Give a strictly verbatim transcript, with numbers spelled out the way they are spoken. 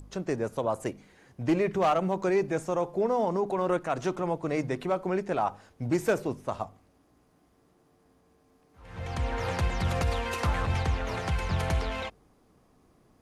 देशवासी दिल्ली ठू आरंभ कर देशर कोण अनुकोणर कार्यक्रम को नहीं देखा मिलता विशेष उत्साह।